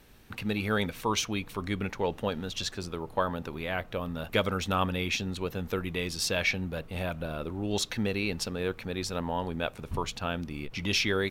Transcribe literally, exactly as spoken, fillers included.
committee hearing the first week for gubernatorial appointments just because of the requirement that we act on the governor's nominations within thirty days of session. But you had uh, the Rules Committee and some of the other committees that I'm on. We met for the first time the Judiciary